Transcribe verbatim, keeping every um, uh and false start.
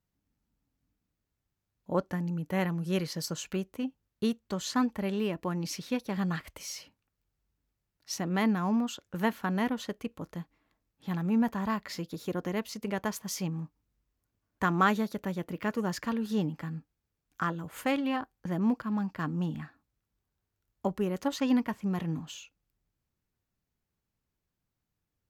Όταν η μητέρα μου γύρισε στο σπίτι, ήτο σαν τρελή από ανησυχία και αγανάκτηση. Σε μένα όμως δεν φανέρωσε τίποτε, για να μην με ταράξει και χειροτερέψει την κατάστασή μου. Τα μάγια και τα γιατρικά του δασκάλου γίνηκαν, αλλά ωφέλεια δεν μου κάμαν καμία. Ο πυρετός έγινε καθημερινός.